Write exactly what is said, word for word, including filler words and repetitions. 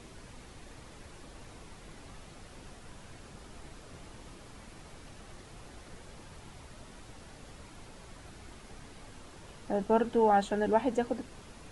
برضو عشان الواحد ياخد